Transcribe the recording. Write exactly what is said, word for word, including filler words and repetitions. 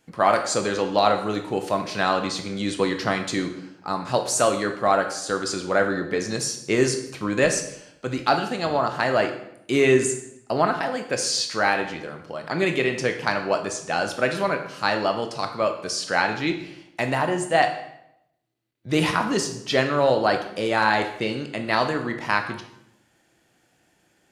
product. So there's a lot of really cool functionalities you can use while you're trying to um, help sell your products, services, whatever your business is through this. But the other thing I want to highlight is I want to highlight the strategy they're employing. I'm going to get into kind of what this does, but I just want to high level talk about the strategy. And that is that they have this general like A I thing, and now they're repackaged.